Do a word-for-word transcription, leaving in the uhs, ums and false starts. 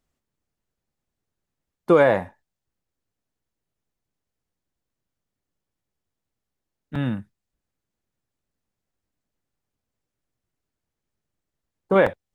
对，嗯，对。